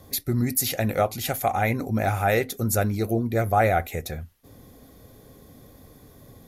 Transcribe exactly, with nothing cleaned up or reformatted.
Es bemüht sich ein örtlicher Verein um Erhalt und Sanierung der Weiherkette.